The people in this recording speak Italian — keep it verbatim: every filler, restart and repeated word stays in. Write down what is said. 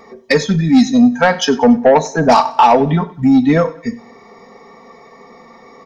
è suddiviso in tracce composte da audio, video e